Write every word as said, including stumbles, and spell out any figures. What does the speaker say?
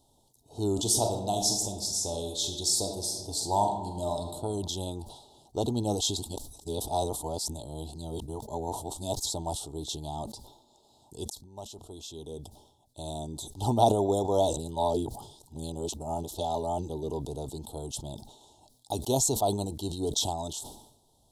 who just had the nicest things to say. She just sent this this long email encouraging, letting me know that she's looking at if either for us in the area. You know, we're thanks so much for reaching out. It's much appreciated. And no matter where we're at in law, you we around a little bit of encouragement. I guess if I'm going to give you a challenge,